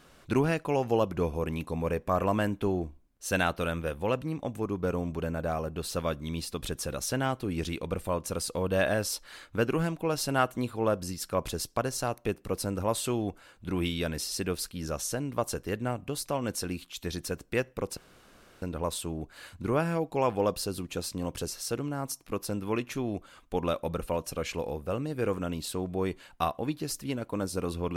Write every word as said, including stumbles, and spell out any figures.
Druhé kolo voleb do horní komory parlamentu. Senátorem ve volebním obvodu Beroun bude nadále dosavadní místopředseda Senátu Jiří Oberfalzer z O D S. Ve druhém kole senátních voleb získal přes padesát pět procent hlasů. Druhý Janis Sidovský za S E N dvacet jedna dostal necelých čtyřicet pět procent hlasů. Druhého kola voleb se zúčastnilo přes sedmnáct procent voličů. Podle Oberfalzera šlo o velmi vyrovnaný souboj a o vítězství nakonec rozhodli